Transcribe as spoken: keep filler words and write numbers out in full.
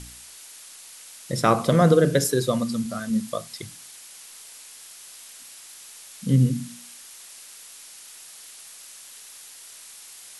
Esatto, ma dovrebbe essere su Amazon Prime, infatti. Mhm.